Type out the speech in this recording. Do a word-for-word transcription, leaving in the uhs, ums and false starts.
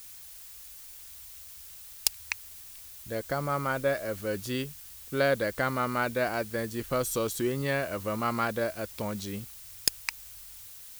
Ɖeka mama ɖe eve dzi kple ɖeka mama ɖe ade dzi ƒe sɔsɔe nye eve mama ɖe etɔ̃ dzi.